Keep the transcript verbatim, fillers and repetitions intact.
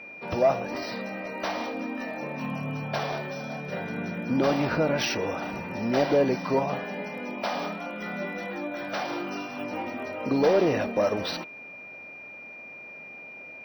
плавать. Но нехорошо, недалеко. Глория по-русски.